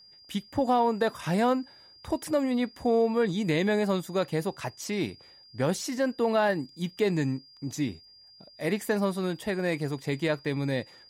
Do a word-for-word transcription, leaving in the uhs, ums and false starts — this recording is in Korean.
빅포 가운데 과연 토트넘 유니폼을 이 네 명의 선수가 계속 같이 몇 시즌 동안 입겠는지. 에릭센 선수는 최근에 계속 재계약 때문에